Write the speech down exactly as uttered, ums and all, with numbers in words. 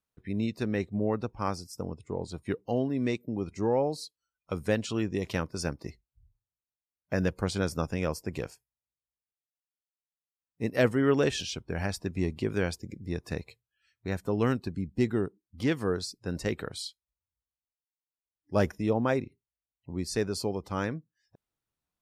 if you need to make more deposits than withdrawals. If you're only making withdrawals, eventually the account is empty. And the person has nothing else to give. In every relationship, there has to be a give, there has to be a take. We have to learn to be bigger givers than takers. Like the Almighty. We say this all the time.